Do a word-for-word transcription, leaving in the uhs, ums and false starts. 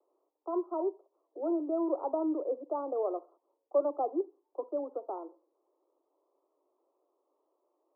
tamharit woni lewru adandu e hitande wolof kono kadi ko kewu cosaan